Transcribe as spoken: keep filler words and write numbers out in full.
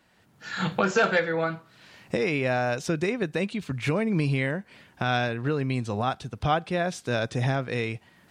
What's up, everyone? Hey, uh, so David, thank you for joining me here. Uh, it really means a lot to the podcast uh, to have a